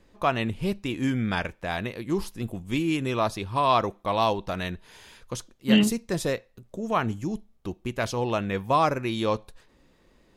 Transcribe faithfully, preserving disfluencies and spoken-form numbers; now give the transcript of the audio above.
jokainen heti ymmärtää, ne, just niin kuin viinilasi, haarukka, lautanen, koska, ja mm. sitten se kuvan juttu pitäisi olla ne varjot,